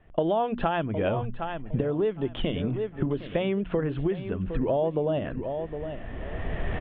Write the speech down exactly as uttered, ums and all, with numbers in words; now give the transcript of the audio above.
A long time ago, long time ago there lived a king who was famed for his wisdom through all the land.